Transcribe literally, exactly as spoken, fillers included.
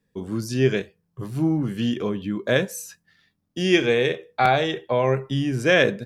Vous irez. Vous, V O U S. Irez, I R E Z.